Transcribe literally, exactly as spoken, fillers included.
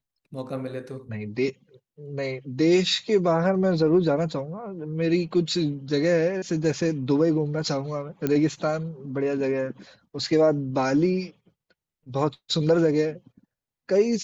मौका मिले तो। नहीं दे नहीं, देश के बाहर मैं जरूर जाना चाहूंगा। मेरी कुछ जगह है ऐसे, जैसे दुबई घूमना चाहूंगा मैं, रेगिस्तान बढ़िया जगह है। उसके बाद बाली बहुत सुंदर जगह है। कई